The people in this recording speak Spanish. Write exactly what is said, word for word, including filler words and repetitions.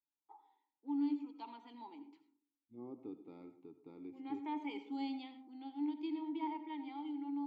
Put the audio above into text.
uno disfruta más el momento. No, total, total. Es uno que... hasta se sueña, uno, uno tiene un viaje planeado y uno no